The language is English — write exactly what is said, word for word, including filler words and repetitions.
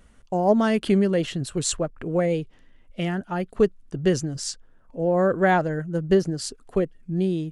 All my accumulations were swept away, and I quit the business, or rather, the business quit me